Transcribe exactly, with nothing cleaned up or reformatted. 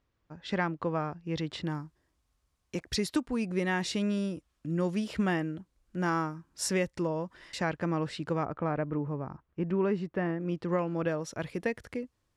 Šrámková, Jiřičná. Jak přistupují k vynášení nových jmen na světlo Šárka Malošíková a Klára Brůhová? Je důležité mít role model z architektky?